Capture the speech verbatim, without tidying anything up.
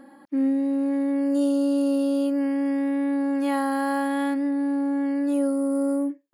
nhìn